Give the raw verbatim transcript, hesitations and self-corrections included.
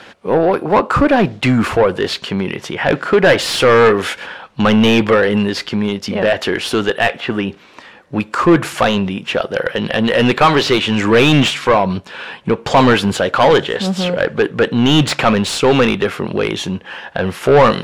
What, what could I do for this community? How could I serve my neighbor in this community yeah. better, so that actually we could find each other? And, and and the conversations ranged from, you know, plumbers and psychologists, mm-hmm. right? But but needs come in so many different ways and, and forms.